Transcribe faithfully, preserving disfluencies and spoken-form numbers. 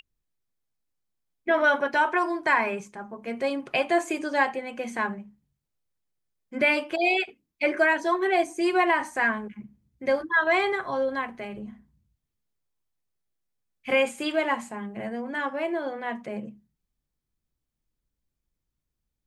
No, bueno, pues te voy a preguntar esta, porque esta, esta sí tú te la tienes que saber. ¿De qué el corazón recibe la sangre? ¿De una vena o de una arteria? Recibe la sangre, ¿de una vena o de una arteria?